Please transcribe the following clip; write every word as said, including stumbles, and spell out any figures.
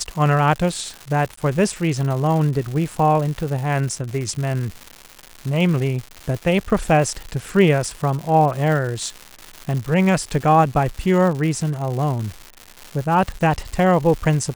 Honoratus, that for this reason alone did we fall into the hands of these men, namely, that they professed to free us from all errors, and bring us to God by pure reason alone, without that terrible principle